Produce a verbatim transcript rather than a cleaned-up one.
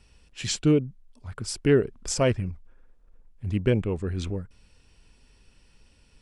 She stood like a spirit beside him, and he bent over his work.